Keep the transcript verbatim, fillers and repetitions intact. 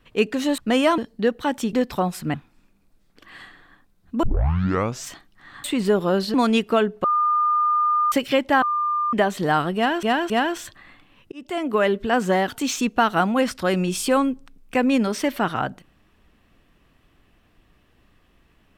et que je meilleur de pratique de transmet. Yes. Je suis heureuse, mon Nicole secrétaire das largas, gas, y tengo el placer participar a nuestra emisión Camino Sefarad.